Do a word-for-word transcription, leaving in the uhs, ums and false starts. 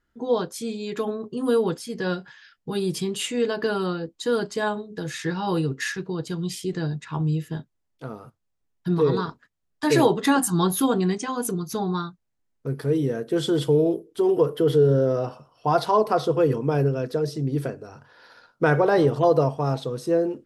过记忆中，因为我记得我以前去那个浙江的时候有吃过江西的炒米粉，啊，很麻对辣，但是对，我不知道怎么做，你能教我怎么做吗？呃，可以啊，就是从中国，就是华超，它是会有卖那个江西米粉的。买过来以后的话，首先